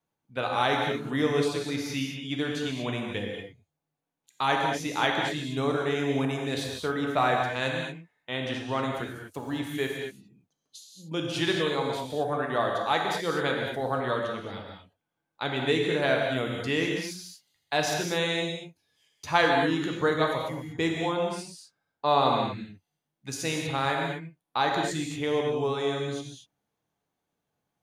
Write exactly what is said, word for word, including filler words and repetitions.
that I could realistically see either team winning big. I can see I could see Notre Dame winning this thirty-five ten and just running for three fifty, legitimately almost four hundred yards. I can see Notre Dame having four hundred yards on the ground. I mean, they could have, you know, Diggs, Estime, Tyree could break off a few big ones. Um, the same time, I could see Caleb Williams